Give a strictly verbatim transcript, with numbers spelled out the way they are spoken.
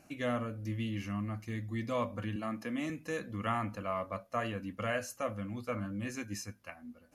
Tiger Division che guidò brillantemente durante la battaglia di Brest avvenuta nel mese di settembre.